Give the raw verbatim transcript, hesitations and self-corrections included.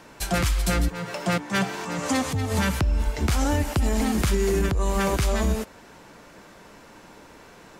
I can feel all